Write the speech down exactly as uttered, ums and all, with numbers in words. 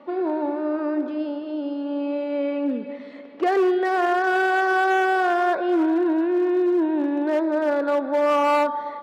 كلا